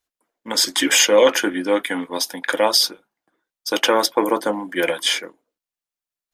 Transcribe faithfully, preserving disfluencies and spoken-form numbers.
Nasyciwszy oczy widokiem własnej krasy, zaczęła z powrotem ubierać się.